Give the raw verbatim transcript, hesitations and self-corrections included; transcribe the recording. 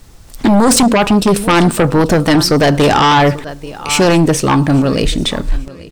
and most importantly fun for both of them, so that they are assuring this long-term relationship.